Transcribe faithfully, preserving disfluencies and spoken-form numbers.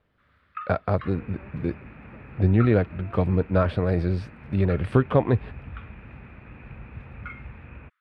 uh, at the, the, the newly elected government nationalises the United Fruit Company.